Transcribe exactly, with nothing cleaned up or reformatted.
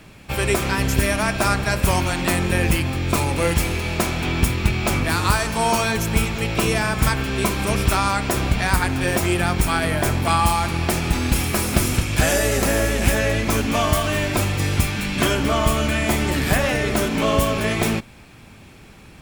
Für dich ein schwerer Tag, das Wochenende liegt zurück. Der Alkohol spielt mit dir, macht ihn so stark, er hatte wieder freie Bahn. Hey, hey, hey, good morning, good morning, hey, good morning.